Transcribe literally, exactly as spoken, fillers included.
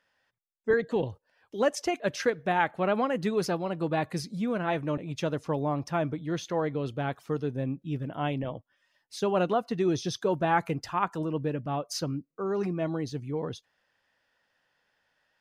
Very cool. Let's take a trip back. What I want to do is I want to go back because you and I have known each other for a long time, but your story goes back further than even I know. So what I'd love to do is just go back and talk a little bit about some early memories of yours.